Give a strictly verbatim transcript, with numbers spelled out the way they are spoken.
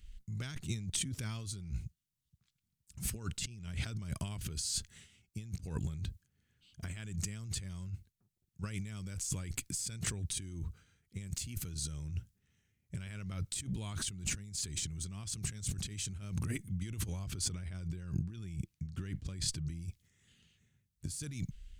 back in two thousand fourteen, I had my office in Portland. I had it downtown. Right now, that's like central to Antifa zone. And I had about two blocks from the train station. It was an awesome transportation hub. Great, beautiful office that I had there. Really great place to be. The city